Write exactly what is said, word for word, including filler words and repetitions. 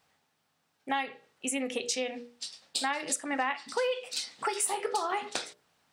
No, he's in the kitchen. No, he's coming back. Quick, quick, say goodbye.